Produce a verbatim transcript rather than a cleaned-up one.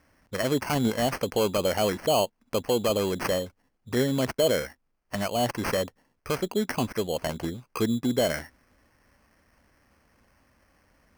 But every time he asked the poor brother how he felt, the poor brother would say, "Very much better." And at last he said, "Perfectly comfortable, thank you. Couldn't be better."